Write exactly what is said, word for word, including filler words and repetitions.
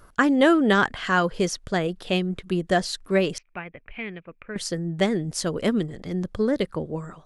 I know not how his play came to be thus graced by the pen of a person then so eminent in the political world.